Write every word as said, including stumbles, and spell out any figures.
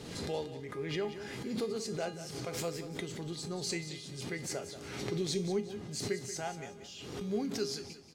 polo de microrregião, em todas as cidades, para fazer com que os produtos não sejam desperdiçados. Produzir muito, desperdiçar menos. Muitas